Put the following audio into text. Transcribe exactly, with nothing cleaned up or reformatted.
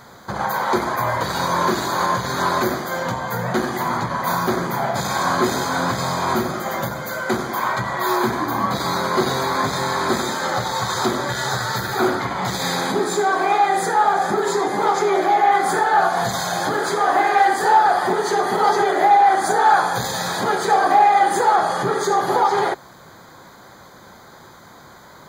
Put your hands up, put your fucking